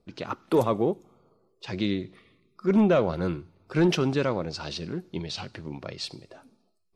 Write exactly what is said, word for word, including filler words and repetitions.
이렇게 압도하고 자기 끓는다고 하는 그런 존재라고 하는 사실을 이미 살펴본 바 있습니다.